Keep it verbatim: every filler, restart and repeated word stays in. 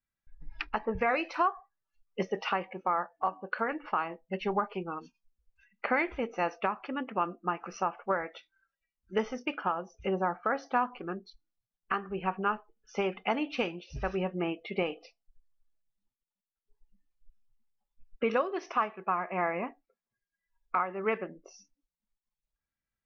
At the very top is the title bar of the current file that you're working on. Currently it says Document one Microsoft Word. This is because it is our first document and we have not saved any changes that we have made to date. Below this title bar area are the ribbons.